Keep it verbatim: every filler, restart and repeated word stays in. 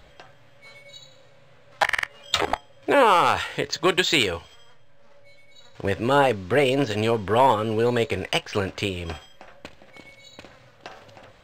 Ah, it's good to see you. With my brains and your brawn, we'll make an excellent team.